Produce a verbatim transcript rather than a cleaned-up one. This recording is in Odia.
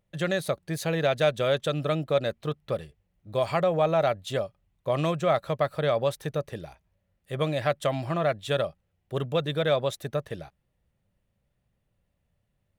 ଜଣେ ଶକ୍ତିଶାଳୀ ରାଜା ଜୟଚନ୍ଦ୍ରଙ୍କ ନେତୃତ୍ୱରେ ଗହାଡୱାଲା ରାଜ୍ୟ କନୌଜ ଆଖପାଖରେ ଅବସ୍ଥିତ ଥିଲା ଏବଂ ଏହା ଚହ୍ମଣ ରାଜ୍ୟର ପୂର୍ବ ଦିଗରେ ଅବସ୍ଥିତ ଥିଲା ।